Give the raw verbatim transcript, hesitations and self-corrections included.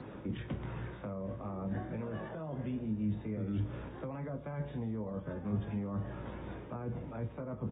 So, um, and it was spelled B E E C H. So when I got back to New York, I moved to New York, I, I set up a